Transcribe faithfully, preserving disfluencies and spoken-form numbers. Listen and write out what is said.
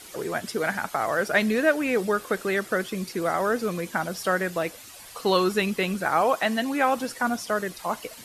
we went two and a half hours. I knew that we were quickly approaching two hours when we kind of started like closing things out, and then we all just kind of started talking.